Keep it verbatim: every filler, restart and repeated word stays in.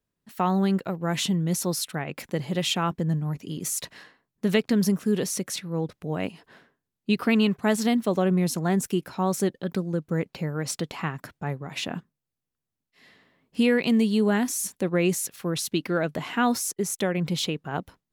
following a Russian missile strike that hit a shop in the northeast. The victims include a six-year-old boy. Ukrainian President Volodymyr Zelensky calls it a deliberate terrorist attack by Russia. Here in the U S, the race for Speaker of the House is starting to shape up.